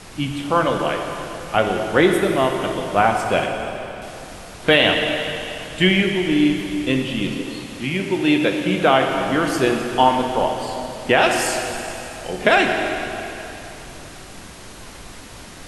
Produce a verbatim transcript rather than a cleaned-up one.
eternal life. I will raise them up at the last day. Fam, do you believe in Jesus? Do you believe that he died for your sins on the cross? Yes? Okay.